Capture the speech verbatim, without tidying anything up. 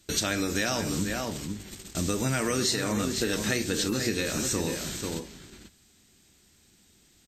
the title of the album, the album. And, but when I wrote it on a bit of paper to look at it, I thought, I thought